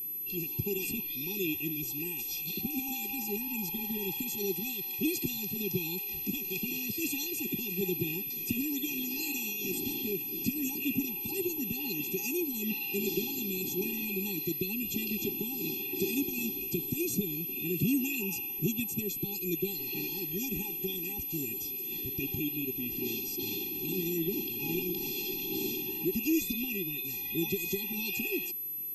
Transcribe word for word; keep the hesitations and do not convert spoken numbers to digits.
He had put his money in this match. I guess Lehman's going to be an official as well. He's calling for the back. But our official also called for the back. So here we go. You're right, uh, Inspector. Teriyaki put up five hundred dollars to anyone in the gala match later on tonight, the Diamond Championship Gala, to anybody to face him. And if he wins, he gets their spot in the gala. And I would have gone after it, but they paid me to be here instead. Oh, there you go. I mean, you could use the money right now. Jack of all trades.